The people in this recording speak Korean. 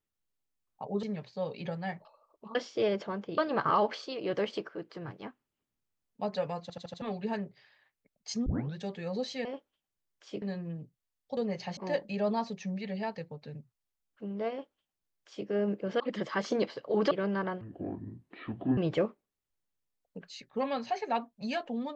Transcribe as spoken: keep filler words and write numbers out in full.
아, 오전이 없어, 일어날. 여섯 시에 저한테 이번이면 아홉 시, 여덟 시 그쯤 아니야? 맞아, 맞아. 그러면 우리 한, 진짜 늦어도 여섯 시에는 지금, 오전에 자식 어. 일어나서 준비를 해야 되거든. 근데 지금 여섯 시부터 자신이 없어요. 오전 일어나라는 이건 죽음이죠. 그렇지. 그러면 사실 나 이하 동문